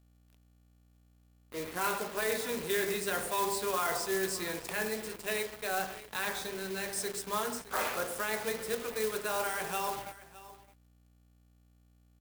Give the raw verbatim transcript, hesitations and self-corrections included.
In contemplation, here these are folks who are seriously intending to take uh, action in the next six months, but frankly, typically without our help,